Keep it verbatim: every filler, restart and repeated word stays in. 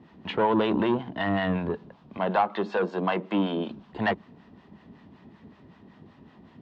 control lately, and my doctor says it might be connected